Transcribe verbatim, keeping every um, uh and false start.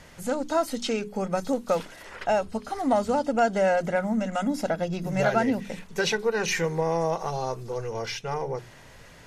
زه تاسو چې کوربتوب کوم په کوم موضوعات به د درنو ملمنو سره غږیږو؟ مهرباني وکړئ. تشکر از شما بانو آشنا و